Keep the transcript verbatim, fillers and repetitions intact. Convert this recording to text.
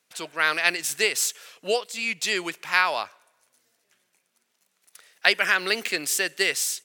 ground, and it's this: what do you do with power? Abraham Lincoln said this: